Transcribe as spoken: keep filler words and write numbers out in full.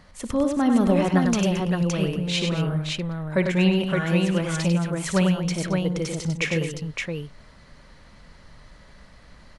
Suppose my mother had not taken me away, she murmured. Her dreamy eyes resting on the swaying tip of a distant tree.